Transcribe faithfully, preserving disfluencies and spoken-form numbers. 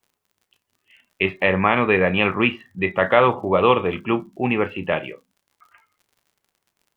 Es hermano de Daniel Ruiz, destacado jugador del club Universitario.